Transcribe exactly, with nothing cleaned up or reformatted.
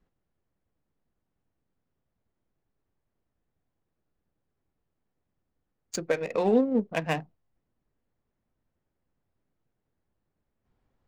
Super, uh, ajá.